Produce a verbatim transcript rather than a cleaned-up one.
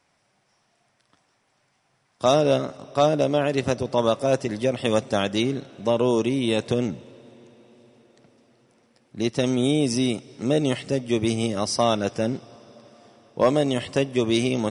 قال قال معرفة طبقات الجرح والتعديل ضرورية لتمييز من يحتج به أصالة ومن يحتج به